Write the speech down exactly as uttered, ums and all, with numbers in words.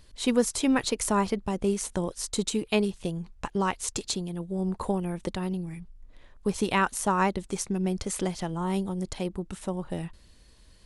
She was too much excited by these thoughts to do anything but light stitching in a warm corner of the dining room, with the outside of this momentous letter lying on the table before her.